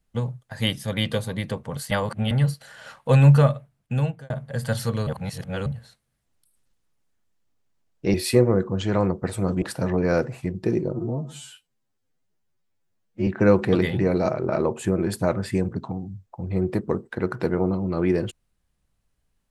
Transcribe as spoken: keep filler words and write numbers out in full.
así, solito, solito, por si hago niños, o nunca, nunca estar solo con mis niños. Y siempre me considero una persona mixta rodeada de gente, digamos, y creo que Ok, elegiría la, la, la opción de estar siempre con, con gente porque creo que también una, una vida en